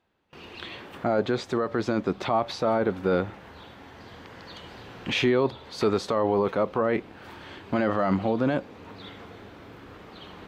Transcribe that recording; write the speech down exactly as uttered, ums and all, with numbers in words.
uh, just to represent the top side of the shield, so the star will look upright whenever I'm holding it.